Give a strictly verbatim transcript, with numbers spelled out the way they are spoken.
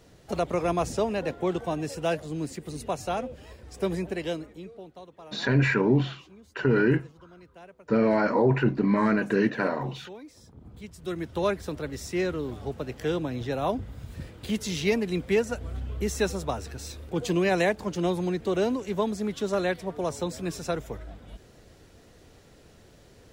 Da programação, né, de acordo com a necessidade que os municípios nos passaram, estamos entregando em Pontal do Paraná essentials too, though I altered the minor details. Kits de dormitório, que são travesseiros, roupa de cama em geral, kits de higiene, limpeza e cestas básicas. Continue alerta, continuamos monitorando e vamos emitir os alertas à população se necessário for.